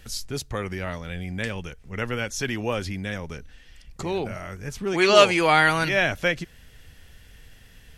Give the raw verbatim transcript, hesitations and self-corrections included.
It's this part of the Ireland, and he nailed it. Whatever that city was, he nailed it. Cool. And, uh, it's really we cool. love you, Ireland. Yeah, thank you.